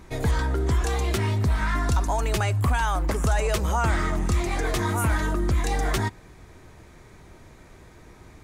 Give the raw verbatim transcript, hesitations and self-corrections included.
I'm owning my crown, cause I am her.